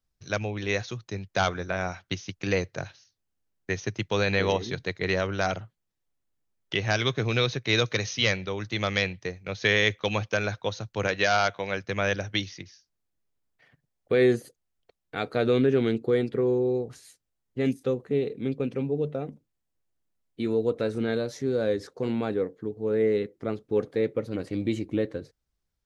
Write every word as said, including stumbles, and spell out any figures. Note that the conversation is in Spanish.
la movilidad sustentable, las bicicletas, de ese tipo de Ok. negocios te quería hablar, que es algo que es un negocio que ha ido creciendo últimamente. No sé cómo están las cosas por allá con el tema de las bicis. Pues acá donde yo me encuentro, siento que me encuentro en Bogotá y Bogotá es una de las ciudades con mayor flujo de transporte de personas en bicicletas.